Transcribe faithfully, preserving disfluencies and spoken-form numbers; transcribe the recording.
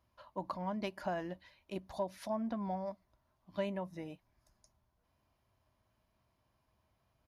au Grande École est profondément rénové.